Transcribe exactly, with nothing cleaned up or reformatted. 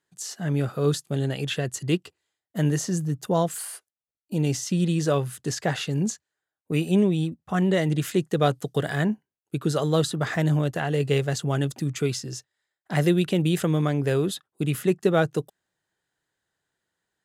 I'm your host, Maulana Irshad Siddiq, and this is the twelfth in a series of discussions wherein we ponder and reflect about the Quran, because Allah subhanahu wa ta'ala gave us one of two choices. Either we can be from among those who reflect about the